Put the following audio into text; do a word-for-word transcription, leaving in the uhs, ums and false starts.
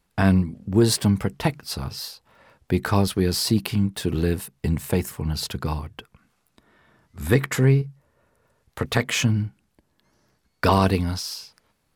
And wisdom protects us because we are seeking to live in faithfulness to God. Victory, protection, guarding us,